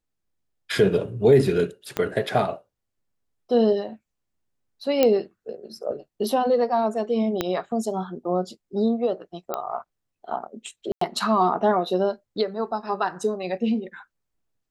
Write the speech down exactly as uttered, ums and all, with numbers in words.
是的，我也觉得剧本太差了。对，所以呃，虽然 Lady Gaga 在电影里也奉献了很多这音乐的那个呃演唱啊，但是我觉得也没有办法挽救那个电影。